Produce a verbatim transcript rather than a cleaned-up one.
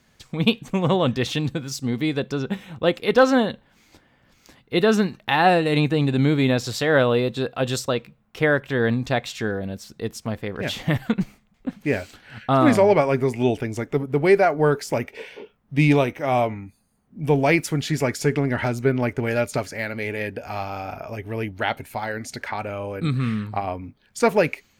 sweet little addition to this movie that doesn't, like, it doesn't, it doesn't add anything to the movie necessarily. It just, uh, just like character and texture, and it's it's my favorite. Yeah, yeah. Um, it's all about like those little things, like the the way that works, like the like um the lights when she's like signaling her husband, like the way that stuff's animated, uh, like really rapid fire and staccato, and mm-hmm. um stuff like